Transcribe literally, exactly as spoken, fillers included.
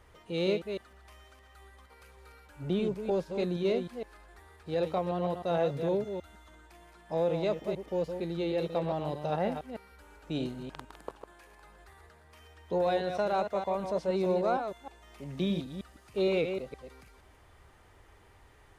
एक डी उपकोष के लिए यल का मान होता है दो और एफ उपकोष के लिए यल का मान होता है तीन। तो आंसर आपका कौन सा सही होगा? डी एक।